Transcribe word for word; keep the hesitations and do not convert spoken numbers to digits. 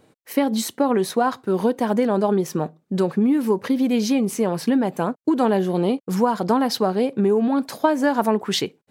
Faire du sport le soir peut retarder l'endormissement, donc mieux vaut privilégier une séance le matin ou dans la journée, voire dans la soirée, mais au moins trois heures avant le coucher.